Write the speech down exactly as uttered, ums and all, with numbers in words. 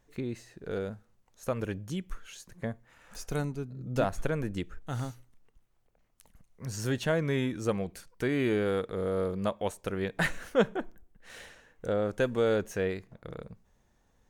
якийсь е, Standard Deep, щось таке. Stranded Deep? Да, Stranded Deep. Ага. Звичайний замут. Ти е, на острові. В тебе цей...